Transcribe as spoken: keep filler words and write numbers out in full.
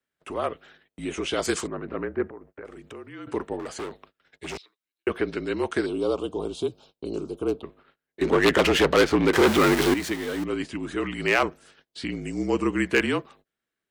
actuar. Y eso se hace fundamentalmente por territorio y por población. Esos son los que entendemos que debería de recogerse en el decreto. En cualquier caso, si aparece un decreto en el que se dice que hay una distribución lineal sin ningún otro criterio,